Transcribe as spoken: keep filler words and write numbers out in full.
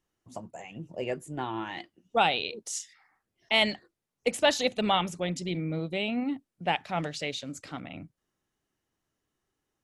something. Like, it's not. Right. And especially if the mom's going to be moving, that conversation's coming.